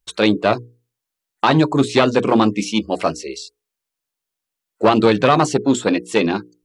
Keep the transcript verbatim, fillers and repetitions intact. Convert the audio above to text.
treinta, año crucial del romanticismo francés. Cuando el drama se puso en escena,